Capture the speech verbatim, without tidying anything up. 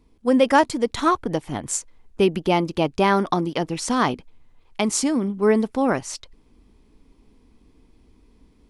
When they got to the top of the fence, they began to get down on the other side, and soon were in the forest.